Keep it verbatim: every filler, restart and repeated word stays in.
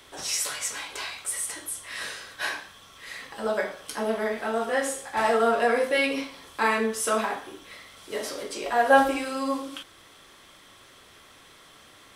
She sliced my entire existence. I love her. I love her. I love this. I love everything. I'm so happy. Yes, Witchy, I love you.